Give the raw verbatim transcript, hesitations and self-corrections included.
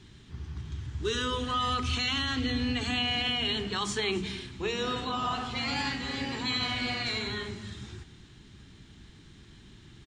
We'll walk hand in hand. Y'all sing. We'll walk hand in hand.